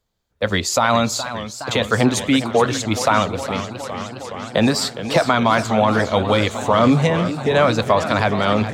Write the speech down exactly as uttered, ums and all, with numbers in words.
Every silence, silence, a chance for him to speak or just to be silent with me. And this kept my mind from wandering away from him, you know, as if I was kind of having my own